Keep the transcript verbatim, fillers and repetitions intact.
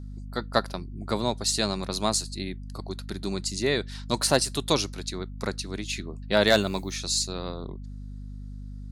как, как там, говно по стенам размазать и какую-то придумать идею. Но, кстати, тут тоже против, противоречиво. Я реально могу сейчас...